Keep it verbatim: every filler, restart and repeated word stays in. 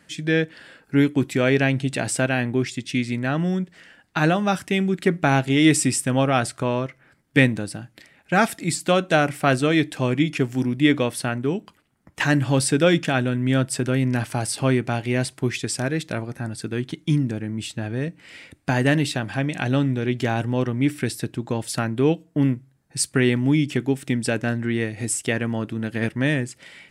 شده روی قوطی‌های رنگ هیچ اثر انگشتی چیزی نموند. الان وقت این بود که بقیه سیستما رو از کار بندازن. رفت ایستاد در فضای تاریک ورودی گاف صندوق. تنها صدایی که الان میاد صدای نفس‌های بقیه از پشت سرش، در واقع تنها صدایی که این داره میشنوه. بدنش هم همین الان داره گرما رو میفرسته تو گاف صندوق. اون اسپری مویی که گفتیم زدن روی حسگر مادون قرمز